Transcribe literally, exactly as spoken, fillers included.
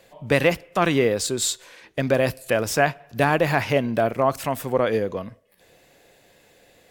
berättar Jesus en berättelse där det här händer rakt framför våra ögon.